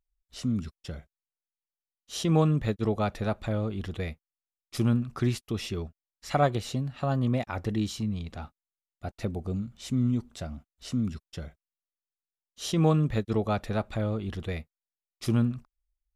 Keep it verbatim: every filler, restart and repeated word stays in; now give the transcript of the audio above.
십육 절. 시몬 베드로가 대답하여 이르되 주는 그리스도시요 살아계신 하나님의 아들이시니이다. 마태복음 십육 장 십육 절. 시몬 베드로가 대답하여 이르되 주는